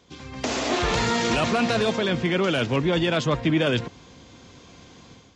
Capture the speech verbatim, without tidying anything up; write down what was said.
La planta de Opel en Figueruelas volvió ayer a su actividad.